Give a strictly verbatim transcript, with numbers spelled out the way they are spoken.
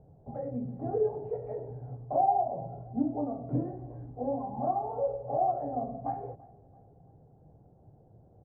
baby cereal chicken? Oh, you want to piss on a mama or in a face?